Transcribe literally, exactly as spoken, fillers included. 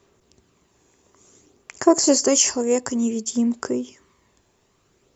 как создать человека невидимкой